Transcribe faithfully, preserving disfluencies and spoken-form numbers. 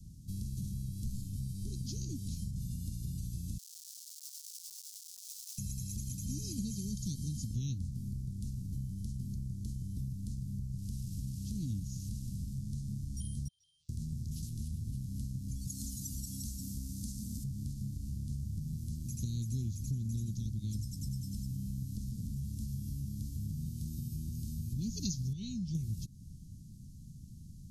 What a joke! Oh, there's a rough type once again. Jeez. Okay, good, it's becoming normal type again. Look at this range on